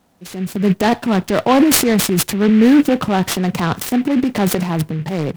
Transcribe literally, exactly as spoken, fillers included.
for the debt collector or the C R Cs to remove the collection account simply because it has been paid.